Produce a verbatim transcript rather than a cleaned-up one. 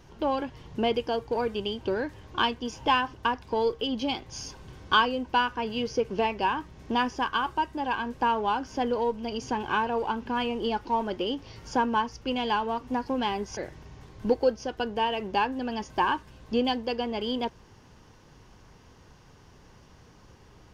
doktor, medical coordinator, I T staff at call agents. Ayon pa kay Yusek Vega, nasa apat na raang tawag sa loob ng isang araw ang kayang i-accommodate sa mas pinalawak na command center. Bukod sa pagdaragdag ng mga staff, dinagdagan na rin at